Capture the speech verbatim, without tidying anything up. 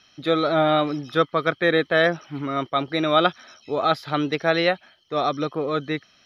जो जो पकड़ते रहता है पम्पकिन वाला, वो आज हम दिखा लिया। तो आप लोग को और देख